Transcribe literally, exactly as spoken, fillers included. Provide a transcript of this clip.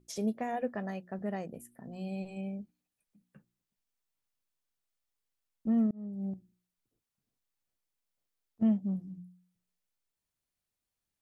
いち、にかいあるかないかぐらいですかね。うん、うん、うん、うん、